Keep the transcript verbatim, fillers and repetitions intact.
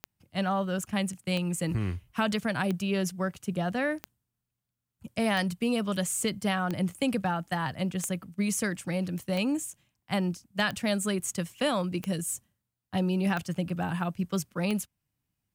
and all those kinds of things, and hmm. how different ideas work together. And being able to sit down and think about that and just like research random things. And that translates to film because, I mean, you have to think about how people's brains